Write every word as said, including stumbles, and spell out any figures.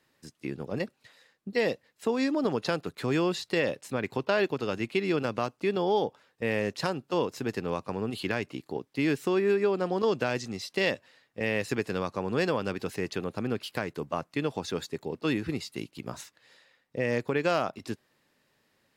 っていうのがね。で、そういうものもちゃんと許容して、つまり答えることができるような場っていうのを、えー、ちゃんと全ての若者に開いていこうっていう、そういうようなものを大事にして、えー、全ての若者への学びと成長のための機会と場っていうのを保障していこうというふうにしていきます。えー、これがいつつ